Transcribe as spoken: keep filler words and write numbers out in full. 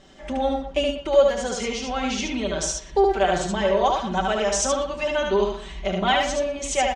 atuam em todas as regiões de Minas. O prazo maior, na avaliação do governador, é mais uma iniciativa